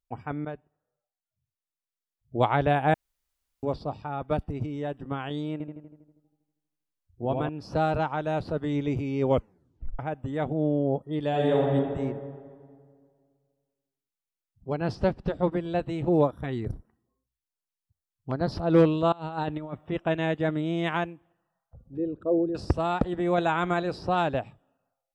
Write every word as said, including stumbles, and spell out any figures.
محمد وعلى آله وصحابته أجمعين ومن سار على سبيله وهديه إلى يوم الدين. ونستفتح بالذي هو خير، ونسأل الله أن يوفقنا جميعا للقول الصائب والعمل الصالح،